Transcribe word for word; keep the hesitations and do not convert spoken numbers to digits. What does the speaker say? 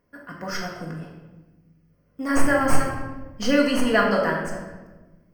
a pošla ku mne. Nazdala sa, že ju vyzývam do tanca.